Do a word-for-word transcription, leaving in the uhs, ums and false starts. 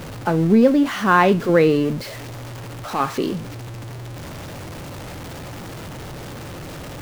a really high grade coffee.